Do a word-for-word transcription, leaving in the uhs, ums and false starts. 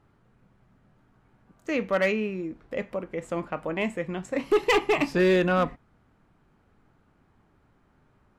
Sí, por ahí es porque son japoneses, no sé. Sí, no.